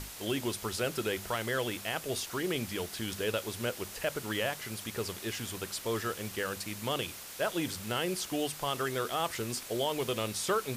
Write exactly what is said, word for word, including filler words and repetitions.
The league was presented a primarily Apple streaming deal Tuesday that was met with tepid reactions because of issues with exposure and guaranteed money. That leaves nine schools pondering their options, along with an uncertain